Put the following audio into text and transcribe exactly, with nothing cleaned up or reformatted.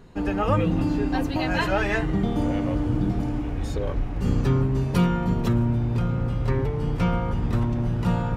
Another? As we go back? Well, yeah. So.